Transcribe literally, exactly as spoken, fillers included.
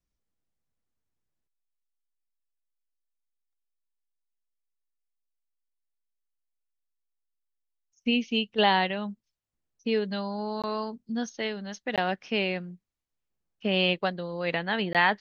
Sí, sí, claro. Si uno, no sé, uno esperaba que, que cuando era Navidad